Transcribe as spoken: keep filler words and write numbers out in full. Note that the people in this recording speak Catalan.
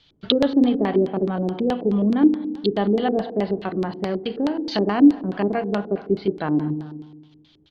La cobertura sanitària per malaltia comuna i també la despesa farmacèutica seran a càrrec del participant.